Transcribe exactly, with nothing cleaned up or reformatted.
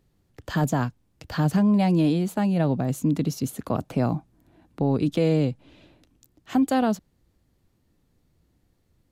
다작, 다상량의 일상이라고 말씀드릴 수 있을 것 같아요. 뭐 이게 한자라서